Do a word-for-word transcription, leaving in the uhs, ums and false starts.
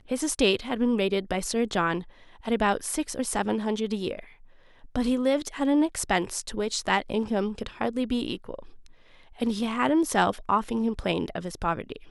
His estate had been rated by Sir John at about six or seven hundred a year, but he lived at an expense to which that income could hardly be equal, and he had himself often complained of his poverty.